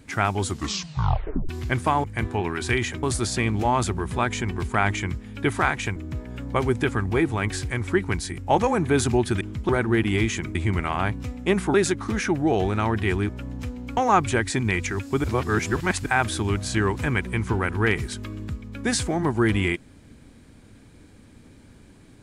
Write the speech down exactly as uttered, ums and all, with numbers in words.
travels of the and follow and polarization follows the same laws of reflection, refraction, diffraction, but with different wavelengths and frequency. Although invisible to the red radiation, the human eye, infrared plays a crucial role in our daily life. All objects in nature with the absolute zero emit infrared rays. This form of radiation